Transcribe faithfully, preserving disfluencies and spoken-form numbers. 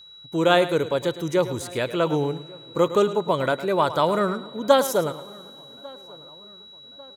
पुराय करपाच्या तुज्या हुस्क्याक लागून प्रकल्प पंगडातलें वातावरण उदास जालां.